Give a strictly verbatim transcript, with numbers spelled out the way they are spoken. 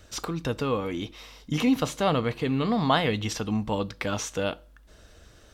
Ascoltatori, il che mi fa strano perché non ho mai registrato un podcast.